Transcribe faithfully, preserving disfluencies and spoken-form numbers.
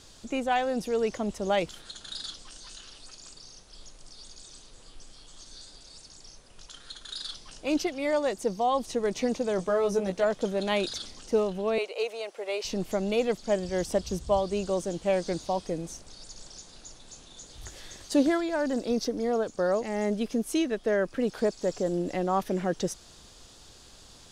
These islands really come to life. Ancient murrelets evolved to return to their burrows in the dark of the night to avoid avian predation from native predators such as bald eagles and peregrine falcons. So here we are at an ancient murrelet burrow, and you can see that they're pretty cryptic and, and often hard to